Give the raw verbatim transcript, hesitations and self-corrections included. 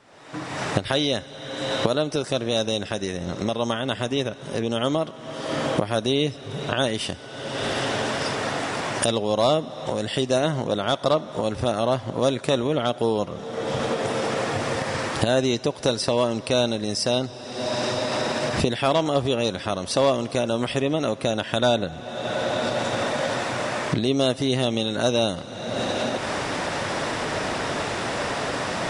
الحية ولم تذكر في هذين الحديثين. مر معنا حديث ابن عمر وحديث عائشة. الغراب والحدة والعقرب والفأرة والكلب العقور هذه تقتل سواء كان الإنسان في الحرم أو في غير الحرم، سواء كان محرما أو كان حلالا، لما فيها من الأذى.